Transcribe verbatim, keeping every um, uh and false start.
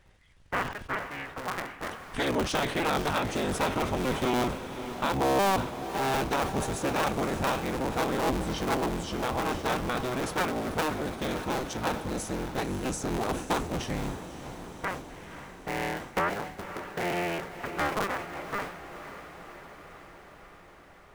خیلی متشکرم به همچنین سفرخوندتون. اما در خصوص درباره تغییر محتوای آموزشی و آموزش مهارت در مدارس برامون بفرمایید که تا چه حد تونستید در این قصه موفق باشید.